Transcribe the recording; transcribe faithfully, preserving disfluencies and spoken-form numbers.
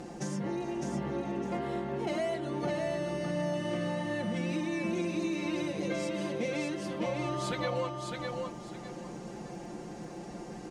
Sing it one, sing it one, sing it one.